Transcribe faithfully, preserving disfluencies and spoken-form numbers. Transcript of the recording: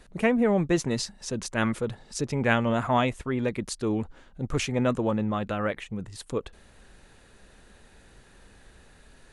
"We came here on business," said Stamford, sitting down on a high three-legged stool and pushing another one in my direction with his foot.